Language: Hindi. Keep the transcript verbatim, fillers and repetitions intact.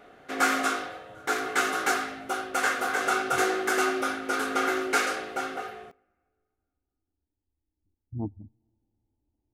हुँ, हुँ।